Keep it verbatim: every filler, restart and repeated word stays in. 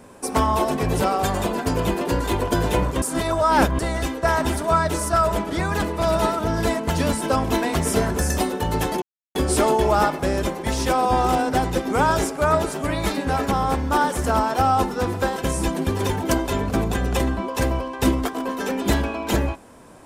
Small guitar. See what did that his wife's so beautiful, it just don't make sense. So I better be sure that the grass grows greener on my side of the fence.